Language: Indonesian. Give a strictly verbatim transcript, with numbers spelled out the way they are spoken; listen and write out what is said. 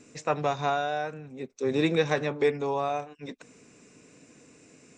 tambahan gitu. Jadi nggak hanya band doang gitu.